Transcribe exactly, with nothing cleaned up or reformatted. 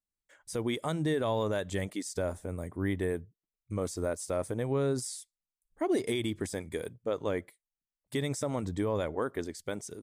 So we undid all of that janky stuff and like redid most of that stuff. And it was probably eighty percent good. But like getting someone to do all that work is expensive.